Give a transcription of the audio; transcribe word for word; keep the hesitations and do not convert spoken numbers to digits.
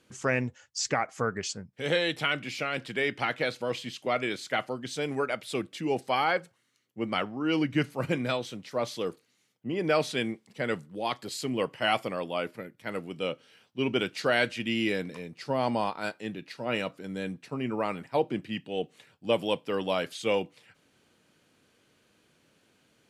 friend Scott Ferguson. Hey, time to shine today. Podcast Varsity Squad. It is Scott Ferguson. We're at episode two oh five with my really good friend Nelson Tressler. Me and Nelson kind of walked a similar path in our life, kind of with a little bit of tragedy and, and trauma into triumph, and then turning around and helping people level up their life. So